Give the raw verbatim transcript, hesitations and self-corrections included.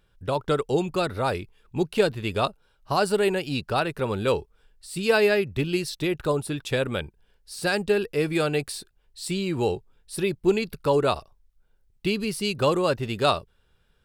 doctor Omkar Roy ముఖ్య అతిథిగా హాజరైన ఈ కార్యక్రమంలో CII Delhi state council chairman, శాంటెల్ avionics CEO Shri Puneeth Kaura, TBC గౌరవ అతిథిగా